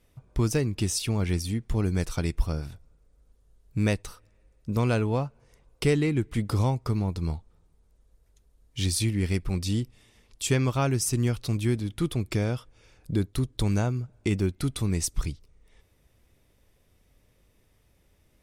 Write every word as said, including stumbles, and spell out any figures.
posa une question à Jésus pour le mettre à l'épreuve. « Maître, dans la loi, quel est le plus grand commandement ?» Jésus lui répondit, « Tu aimeras le Seigneur ton Dieu de tout ton cœur, de toute ton âme et de tout ton esprit. »